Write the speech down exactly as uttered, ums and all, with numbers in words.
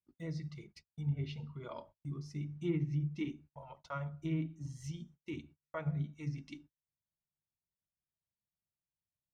hesitate in Haitian Creole. You will say hésiter. One more time, hésiter. Finally, hésiter.